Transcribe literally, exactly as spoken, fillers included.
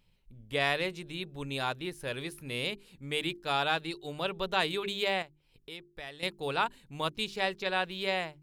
Garage दी बुनियादी service ने मेरी कारा दी उमर बधाई ओड़ी ऐ। एह् पैह्‌लें कोला मती शैल चला दी ऐ!